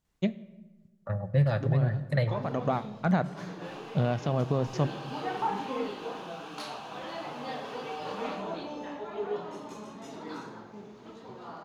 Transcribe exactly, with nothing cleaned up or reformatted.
nhé. Ờ, biết rồi, tôi Đúng biết rồi, rồi. Cái này có cả độc đoán thật. Ờ, xong rồi vừa xong